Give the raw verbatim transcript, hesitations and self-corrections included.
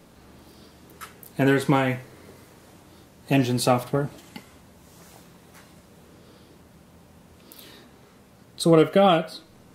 And there's my engine software. So what I've got